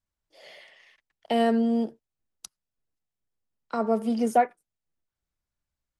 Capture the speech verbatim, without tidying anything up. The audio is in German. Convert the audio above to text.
Ähm, aber wie gesagt,